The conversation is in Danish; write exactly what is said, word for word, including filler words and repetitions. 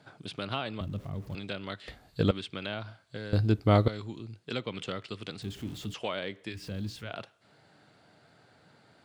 hvis man har indvandrerbaggrund i Danmark, eller hvis man er øh, lidt mørkere i huden, eller går med tørklæde for den sags skyld, så tror jeg ikke, det er særlig svært